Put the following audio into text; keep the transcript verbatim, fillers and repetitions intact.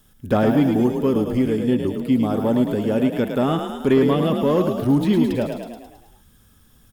Diving board પર ઊભી રહીને ડૂબકી મારવાની તૈયારી કરતાં પ્રેમાના પગ ધ્રુજી ઉઠ્યા.